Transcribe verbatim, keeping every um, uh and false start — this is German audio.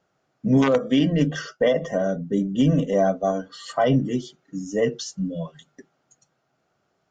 Nur wenig später beging er wahrscheinlich Selbstmord.